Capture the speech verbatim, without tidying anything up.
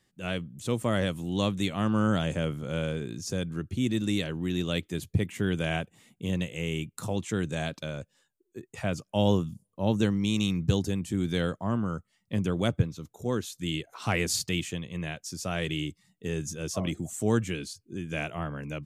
I so far I have loved the armor. I have uh, said repeatedly I really like this picture that in a culture that uh, has all of all of their meaning built into their armor and their weapons. Of course, the highest station in that society is uh, somebody who forges that armor, and the